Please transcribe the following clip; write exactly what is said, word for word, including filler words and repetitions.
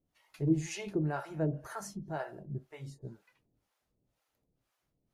Elle est jugée comme la rivale principale de Payson.